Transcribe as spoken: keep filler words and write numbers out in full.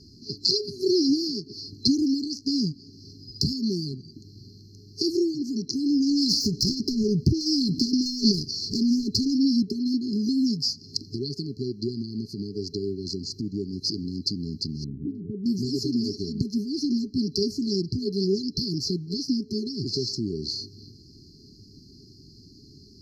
Every year during Mother's Day, tell me, everyone from twenty years to Tata will play Tamama, and you are telling me you don't know the lyrics. The last time I played Dear Mama for Mother's Day was on Studio Mix in nineteen ninety-nine. But you've also not, but you've also not been carefully employed in a long time, so let's not go there. It's just two years.